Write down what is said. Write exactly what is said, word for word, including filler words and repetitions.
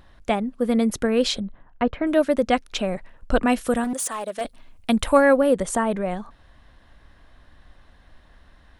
Then, with an inspiration, I turned over the deck chair, put my foot on the side of it, and tore away the side rail.